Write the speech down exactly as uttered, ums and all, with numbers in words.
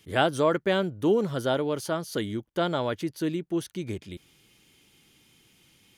ह्या जोडप्यान दोन हजार वर्सा संयुक्ता नांवाची चली पोसकी घेतली.